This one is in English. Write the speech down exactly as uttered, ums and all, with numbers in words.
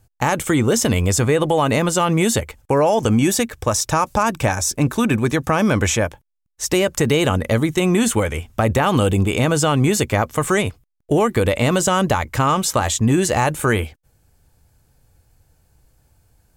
Ad-free listening is available on Amazon Music for all the music plus top podcasts included with your Prime membership. Stay up to date on everything newsworthy by downloading the Amazon Music app for free or go to amazon.com slash news ad free.